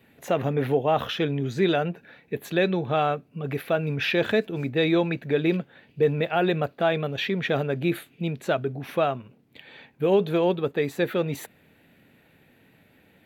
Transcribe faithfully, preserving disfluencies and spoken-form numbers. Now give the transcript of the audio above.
צו המבורך של ניו זילנד, אצלנו המגפה נמשכת ומדי יום מתגלים בין מאה ל-מאתיים אנשים שהנגיף נמצא בגופם. ועוד ועוד בתי ספר ניס...